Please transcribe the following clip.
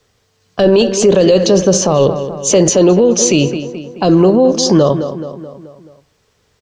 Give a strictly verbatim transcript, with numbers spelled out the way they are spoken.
Amics i rellotges de sol, sense núvols sí, amb núvols no.